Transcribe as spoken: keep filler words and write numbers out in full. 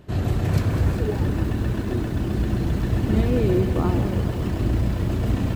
Hey, wow.